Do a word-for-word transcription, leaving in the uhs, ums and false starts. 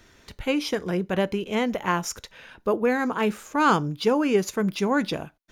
patiently, but at the end asked, "But where am I from? Joey is from Georgia."